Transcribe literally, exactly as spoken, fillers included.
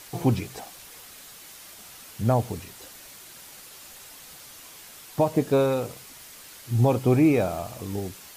fugit. N-au fugit. Poate că mărturia lui